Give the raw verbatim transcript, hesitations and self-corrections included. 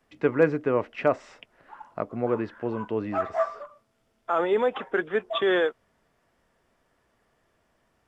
ще влезете в час, ако мога да използвам този израз? Ами имайки предвид, че